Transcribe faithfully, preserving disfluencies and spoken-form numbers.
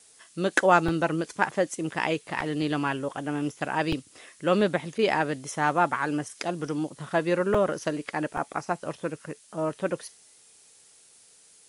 مقوا منبر مطفع فتصيم كأي كعلني لما اللو قدم مستر أبي لو مبحلفي أبد سبب على المسكال بدون مقتخبير الله رأس اللي كان بأبعصات أرثوذكس